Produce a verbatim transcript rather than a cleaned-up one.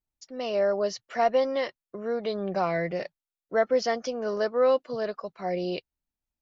The last mayor was Preben Rudiengaard, representing the Liberal political party.